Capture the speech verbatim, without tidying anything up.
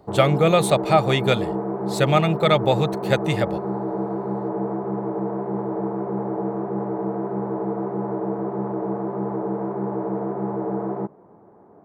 ଜଙ୍ଗଲ ସଫା ହୋଇଗଲେ, ସେମାନଙ୍କର ବହୁତ୍ କ୍ଷତି ହେବ ।